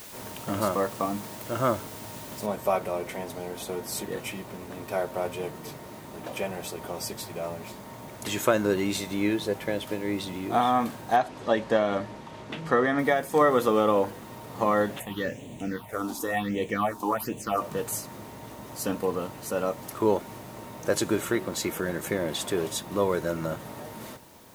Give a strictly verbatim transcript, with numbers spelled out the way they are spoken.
uh-huh. Spark Fun. Uh-huh. It's only five dollar transmitter, so it's super yeah. cheap, and the entire project like, generously costs sixty dollars. Did you find that easy to use, that transmitter easy to use? Um, after, like the programming guide for it was a little hard to get under to understand and get going, but once it's up, it's simple to set up. Cool. That's a good frequency for interference too. It's lower than the